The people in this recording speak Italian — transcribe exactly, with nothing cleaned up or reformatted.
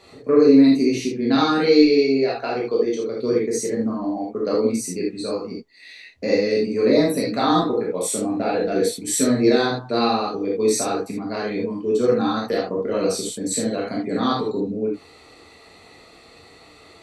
Provvedimenti disciplinari a carico dei giocatori che si rendono protagonisti di episodi ehm, di violenza in campo, che possono andare dall'espulsione diretta, dove poi salti magari una o due giornate, a proprio alla sospensione dal campionato con mul